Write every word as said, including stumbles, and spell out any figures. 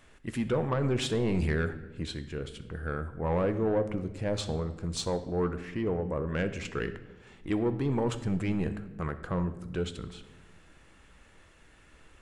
"If you don't mind their staying here," he suggested to her, "while I go up to the castle and consult Lord Shiel about a magistrate, it will be most convenient on account of the distance."